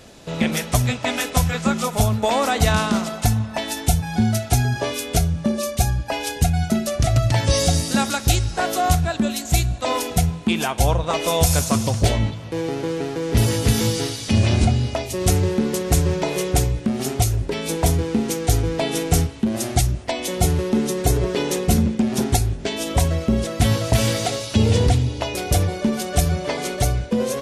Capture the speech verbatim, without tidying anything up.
Que me toquen, que me toque el saxofón por allá. La flaquita toca el violincito y la gorda toca el saxofón.